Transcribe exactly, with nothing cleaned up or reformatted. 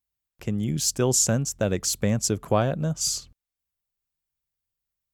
Can you still sense that expansive quietness?